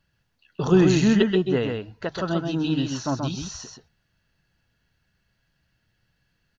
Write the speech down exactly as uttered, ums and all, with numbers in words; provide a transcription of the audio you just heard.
Rue Jules Hédet, quatre-vingt-dix mille cent dix